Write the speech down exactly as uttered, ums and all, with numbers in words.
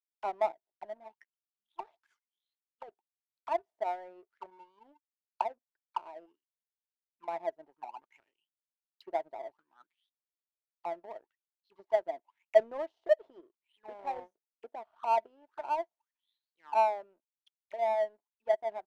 a month. And I'm like, what? Like, I'm sorry, for me, I, I, my husband does not want to pay two thousand dollars a month on board. He just doesn't. And nor should he, because it's a hobby for us. Yeah. Um, and yes, I have